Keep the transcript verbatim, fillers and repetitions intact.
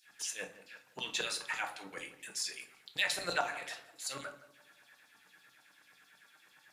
That's it. We'll just have to wait and see. Next on the docket, some